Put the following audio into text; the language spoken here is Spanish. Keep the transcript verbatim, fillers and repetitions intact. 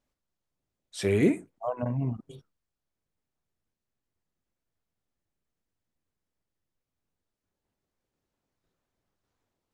¿Sí? No, no, no.